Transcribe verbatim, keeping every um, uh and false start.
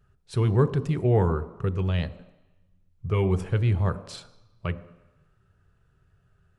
So we worked at the oar toward the land, though with heavy hearts, like